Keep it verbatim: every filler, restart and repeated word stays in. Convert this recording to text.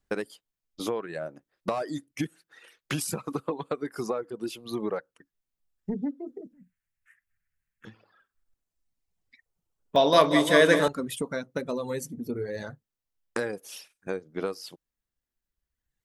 gerek zor yani. Daha ilk gün bir saat vardı, kız arkadaşımızı bıraktık. Vallahi bu hikayede kanka biz çok hayatta kalamayız gibi duruyor ya. Evet. Evet biraz